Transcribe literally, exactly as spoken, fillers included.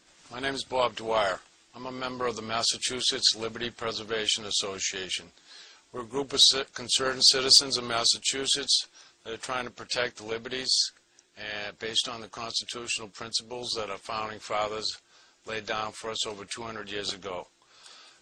My name is Bob Dwyer. I'm a member of the Massachusetts Liberty Preservation Association. We're a group of concerned citizens of Massachusetts that are trying to protect the liberties uh, based on the constitutional principles that our founding fathers laid down for us over two hundred years ago.